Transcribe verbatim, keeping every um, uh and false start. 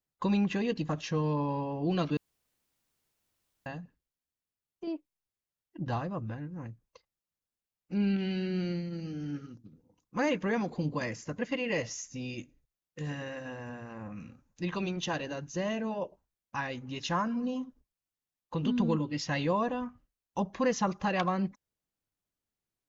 Comincio io, ti faccio una, due, tre. Sì, Dai, va bene, dai. Mm, magari proviamo con questa. Preferiresti ehm, ricominciare da zero ai dieci anni con tutto mm, quello che sai ora, oppure saltare avanti